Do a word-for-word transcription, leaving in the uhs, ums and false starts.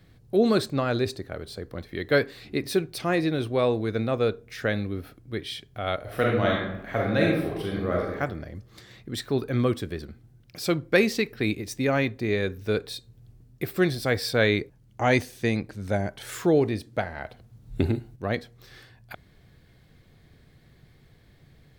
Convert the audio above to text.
almost nihilistic, I would say, point of view. It, go, it sort of ties in as well with another trend with which uh, a friend of mine had a name for, which I didn't realize it had a name. It was called emotivism. So basically, it's the idea that if, for instance, I say, I think that fraud is bad, mm-hmm. right?